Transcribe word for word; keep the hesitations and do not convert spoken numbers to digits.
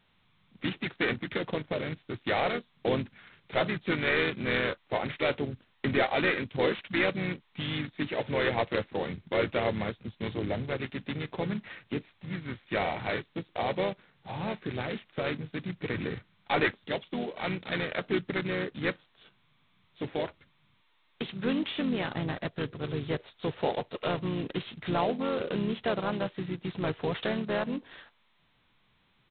wichtigste Entwicklerkonferenz des Jahres und traditionell eine Veranstaltung, in der alle enttäuscht werden, die sich auf neue Hardware freuen, weil da meistens nur so langweilige Dinge kommen. Jetzt dieses Jahr heißt es aber, ah, vielleicht zeigen sie die Brille. Alex, glaubst du an eine Apple-Brille jetzt sofort? Ich wünsche mir eine Apple-Brille jetzt sofort. Ähm, ich glaube nicht daran, dass sie sie diesmal vorstellen werden.